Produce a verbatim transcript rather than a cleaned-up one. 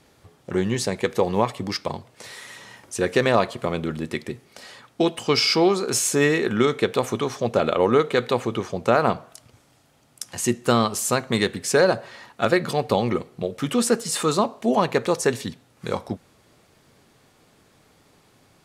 L'œil nu, c'est un capteur noir qui ne bouge pas. Hein. C'est la caméra qui permet de le détecter. Autre chose, c'est le capteur photo frontal. Alors le capteur photo frontal, c'est un cinq mégapixels avec grand angle. Bon, plutôt satisfaisant pour un capteur de selfie. D'ailleurs, coucou.